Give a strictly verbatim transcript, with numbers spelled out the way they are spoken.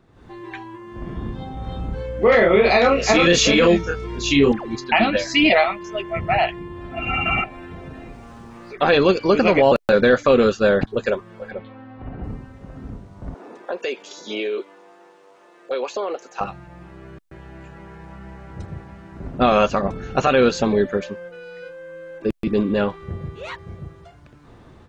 Where? I don't see I don't the shield. The shield used to be there. I don't there. see it. I don't see like my back. Oh, hey, look! Look at the wall there. There are photos there. Look at them. Look at them. Aren't they cute? Wait, what's the one at the top? Oh, that's Arl. I thought it was some weird person that you didn't know.